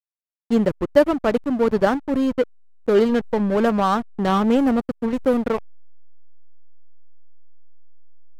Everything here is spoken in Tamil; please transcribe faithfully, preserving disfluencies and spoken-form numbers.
இந்த புத்தகம் படிக்கும்போதுதான் புரியுது, தொழில்நுட்பம் மூலமா நாமே நமக்கு குழி தோன்றோம்.